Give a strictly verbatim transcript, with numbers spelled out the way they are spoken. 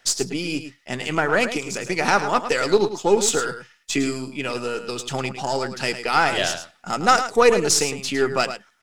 to be, and in my rankings, I think I have them up there a little closer to, you know, the those Tony Pollard type guys. Yeah. Um, not quite in the same tier, but